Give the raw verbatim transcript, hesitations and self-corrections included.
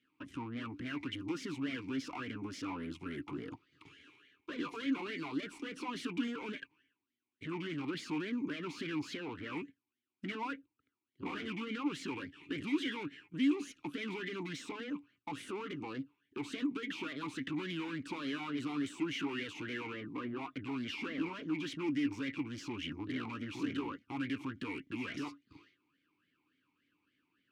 For one packaging. This is why this item we're selling is very cool. Wait, no, wait, no, wait, no. Let's, let's also do it on it. Can we do another swimming? Let us sit on zero count. You know what? Why don't you do another swimming? Like, these are going, these things are going to be so affordable. If some big shot wants to come in here and tell you, oh, he's on his free show yesterday or like, during his show. You know what? We'll just build the executive decision. We'll do it on a different day. On a different day. Yes. Yep.